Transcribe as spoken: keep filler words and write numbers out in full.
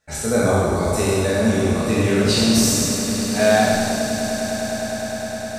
Denne boka til, nye boka til Jørgen Kjens. Eh,